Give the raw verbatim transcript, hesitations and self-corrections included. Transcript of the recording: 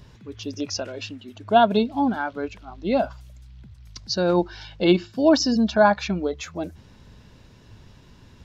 which is the acceleration due to gravity on average around the Earth. So a force is interaction which, when